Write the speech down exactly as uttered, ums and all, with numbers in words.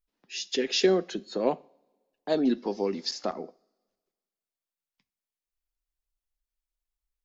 Ściekł się, czy co? Emil powoli wstał.